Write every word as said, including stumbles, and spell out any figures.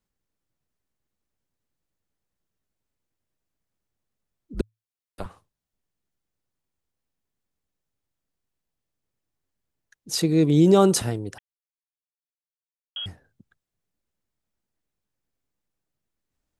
지금 이 년 차입니다.